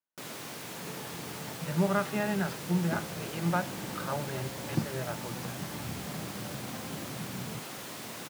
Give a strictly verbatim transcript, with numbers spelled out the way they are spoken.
Demografiaren hazkundea gehien bat jaunen mesederako izan.